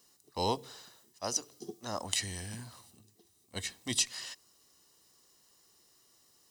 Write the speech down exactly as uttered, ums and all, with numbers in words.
خب فرض نه اوکیه اوکی میچ